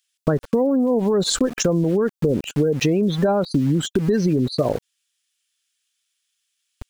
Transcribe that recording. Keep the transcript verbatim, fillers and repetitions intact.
by throwing over a switch on the workbench where James Darcy used to busy himself.